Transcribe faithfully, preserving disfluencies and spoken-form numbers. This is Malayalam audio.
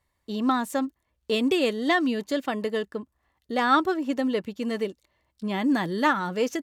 ഈ മാസം എൻറെ എല്ലാ മ്യൂച്വൽ ഫണ്ടുകൾക്കും ലാഭവിഹിതം ലഭിക്കുന്നതിൽ ഞാൻ നല്ല ആവേശ